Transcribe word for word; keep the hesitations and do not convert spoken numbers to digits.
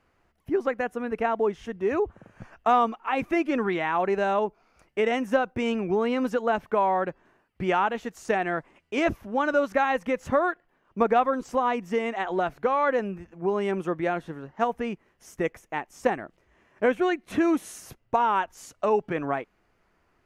Feels like that's something the Cowboys should do. Um, I think in reality, though, it ends up being Williams at left guard, Biadasz at center. If one of those guys gets hurt, McGovern slides in at left guard, and Williams or Biadasz, if is healthy, sticks at center. There's really two spots open right now.